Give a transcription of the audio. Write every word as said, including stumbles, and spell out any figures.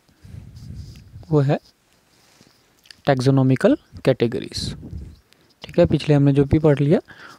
वो है taxonomical categories. ठीक है, पिछले हमने जो भी पढ़ लिया